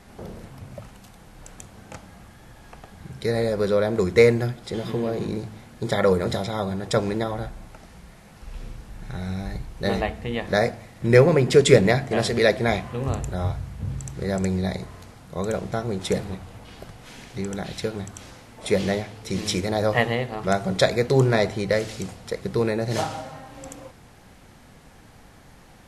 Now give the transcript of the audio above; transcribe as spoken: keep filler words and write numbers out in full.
Cái này là vừa rồi là em đổi tên thôi chứ nó không có ý, nhưng chả đổi nó cũng chả sao cả, nó chồng lên nhau thôi. Đấy, đây. Lệch thế đấy, nếu mà mình chưa chuyển nhá thì à. nó sẽ bị lệch cái này. Đúng rồi. Rồi. Bây giờ mình lại có cái động tác mình chuyển này, lưu lại trước này, chuyển đây nhá, chỉ ừ. chỉ thế này thôi. Thế thế không? Và còn chạy cái tool này thì đây thì chạy cái tool này nó thế nào?